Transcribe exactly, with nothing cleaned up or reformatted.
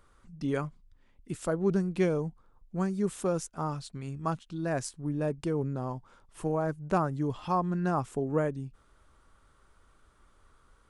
Dear, if I wouldn't go when you first asked me, much less will I go now, for I have done you harm enough already.